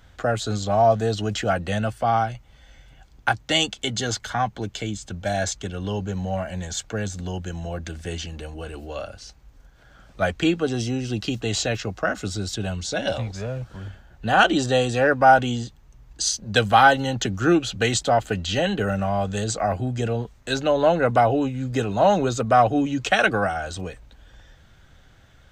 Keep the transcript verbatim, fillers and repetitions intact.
preferences, all this, what you identify, I think it just complicates the basket a little bit more and it spreads a little bit more division than what it was. Like, people just usually keep their sexual preferences to themselves. Exactly. Now these days, everybody's dividing into groups based off of gender and all this, or who get a, it's no longer about who you get along with, it's about who you categorize with.